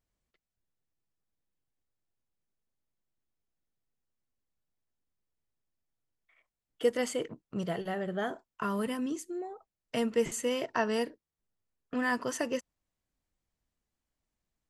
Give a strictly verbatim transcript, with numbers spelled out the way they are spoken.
¿Qué otra serie? Mira, la verdad, ahora mismo empecé a ver una cosa que